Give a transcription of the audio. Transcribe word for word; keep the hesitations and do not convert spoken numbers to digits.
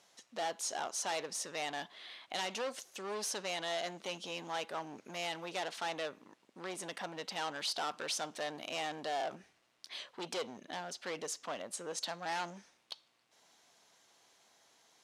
that's outside of Savannah. And I drove through Savannah and thinking like, oh man, we got to find a reason to come into town or stop or something. And uh, we didn't. I was pretty disappointed. So this time around,